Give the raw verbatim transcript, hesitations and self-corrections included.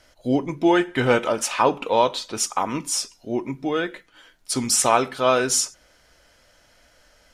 Rothenburg gehört als Hauptort des Amts Rothenburg zum Saalkreis